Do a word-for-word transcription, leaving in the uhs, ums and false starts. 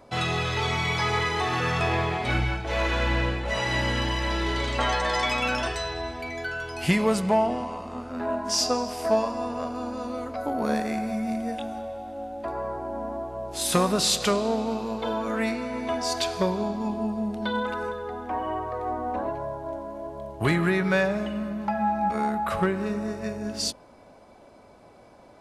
He was born so far away, so the story's told. We remember Christmas.